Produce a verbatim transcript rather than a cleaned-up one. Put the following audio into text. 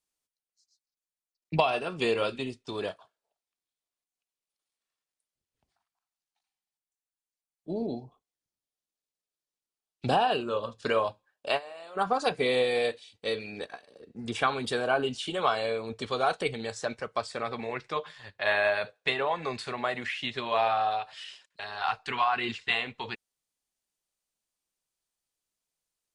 Boh, è davvero, addirittura. Uh. Bello, però. È una cosa che, ehm, diciamo in generale il cinema è un tipo d'arte che mi ha sempre appassionato molto, eh, però non sono mai riuscito a, eh, a trovare il tempo